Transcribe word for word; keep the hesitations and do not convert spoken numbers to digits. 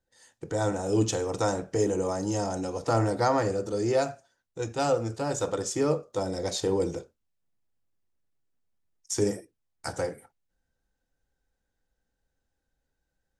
Le pegaban una ducha, le cortaban el pelo, lo bañaban, lo acostaban en una cama y el otro día, ¿dónde estaba? ¿Dónde estaba? Desapareció, estaba en la calle de vuelta. Sí, hasta que...